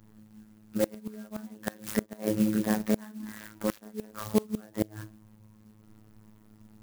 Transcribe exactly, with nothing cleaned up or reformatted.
Bere bulegoan elkarrizketa egin bitartean, postariak jo du atera.